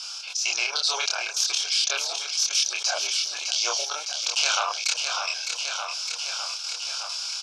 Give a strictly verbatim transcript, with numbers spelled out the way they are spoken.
Sie nehmen somit eine Zwischenstellung zwischen metallischen Legierungen und Keramik ein.